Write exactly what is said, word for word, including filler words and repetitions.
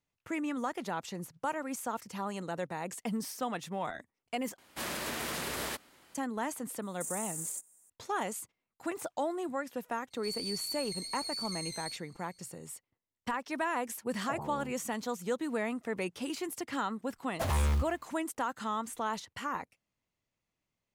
premium luggage options, buttery soft Italian leather bags, and so much more. And is ten less than similar brands. Plus, Quince only works with factories that use safe and ethical manufacturing practices. Pack your bags with high-quality essentials you'll be wearing for vacations to come with Quince. Go to quince dot com slash pack